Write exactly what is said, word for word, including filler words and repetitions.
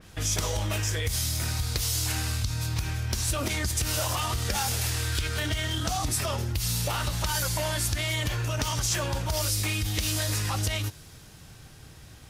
show them a trick. So here's to the hog driver, keeping it low and slow, while the fighter for a spin and put on a show. Gonna speed demons, I'll take